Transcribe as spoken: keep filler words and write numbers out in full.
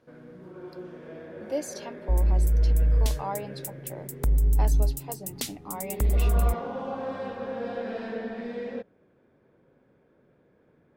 This temple has the typical Aryan structure, as was present in Aryan Kashmir.